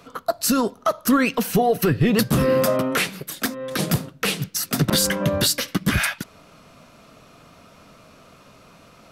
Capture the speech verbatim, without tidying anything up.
A two, a three, a four for hit it.